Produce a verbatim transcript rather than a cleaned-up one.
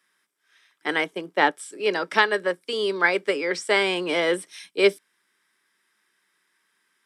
And I think that's, you know, kind of the theme, right, that you're saying is if